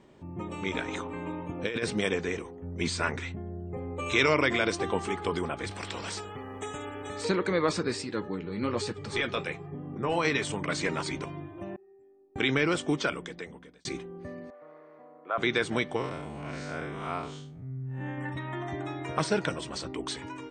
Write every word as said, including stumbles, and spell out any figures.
Mira, hijo, eres mi heredero, mi sangre. Quiero arreglar este conflicto de una vez por todas. Sé lo que me vas a decir, abuelo, y no lo acepto. Siéntate. No eres un recién nacido. Primero escucha lo que tengo que decir. La vida es muy corta. Acércanos más a Tuxen.